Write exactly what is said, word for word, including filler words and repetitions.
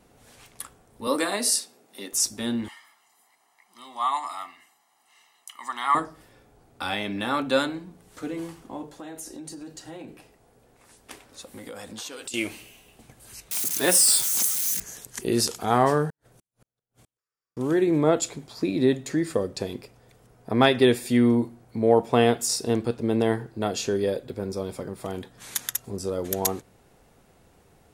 Well guys, it's been a little while, um, over an hour. I am now done putting all the plants into the tank. So let me go ahead and show it to you. This is our pretty much completed tree frog tank. I might get a few more plants and put them in there. Not sure yet, depends on if I can find ones that I want.